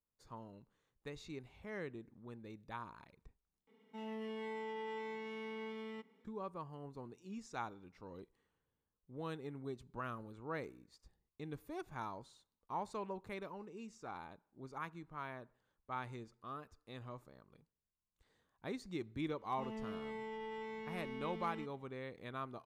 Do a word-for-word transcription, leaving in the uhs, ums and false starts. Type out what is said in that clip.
home that she inherited when they died. Two other homes on the east side of Detroit, one in which Brown was raised. In the fifth house, also located on the east side, was occupied by his aunt and her family. I used to get beat up all the time. I had nobody over there, and I'm the